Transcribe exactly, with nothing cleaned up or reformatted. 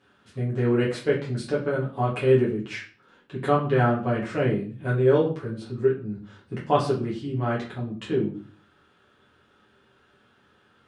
I think they were expecting Stepan Arkadyevich to come down by train, and the old prince had written that possibly he might come too.